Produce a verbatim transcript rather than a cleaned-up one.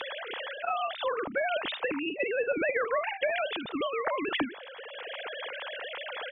sort of balance thingy. Anyways, I make a rough balance. It's another one that you